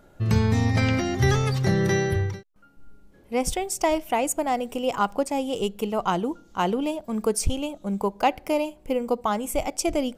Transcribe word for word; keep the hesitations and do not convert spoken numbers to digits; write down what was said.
Restaurant style fries बनाने के लिए आपको चाहिए एक किलो आलू। आलू लें, उनको छीलें, उनको कट करें, फिर उनको पानी से अच्छे तरीके